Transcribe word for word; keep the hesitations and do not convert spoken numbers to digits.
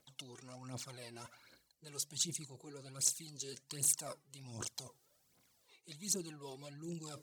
notturna, una falena, nello specifico quello della sfinge testa di morto. Il viso dell'uomo è lungo e